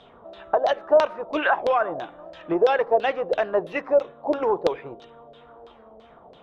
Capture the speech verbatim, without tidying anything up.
الأذكار في كل أحوالنا، لذلك نجد أن الذكر كله توحيد.